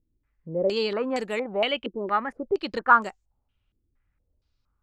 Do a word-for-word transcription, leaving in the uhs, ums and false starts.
நிறைய இளைஞர்கள் வேலைக்கு போகாம சுத்திக்கிட்டு இருக்காங்க.